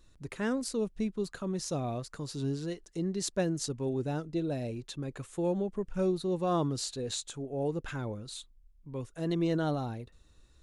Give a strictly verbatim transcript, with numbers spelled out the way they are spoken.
The Council of People's Commissars considers it indispensable without delay to make a formal proposal of armistice to all the powers, both enemy and allied,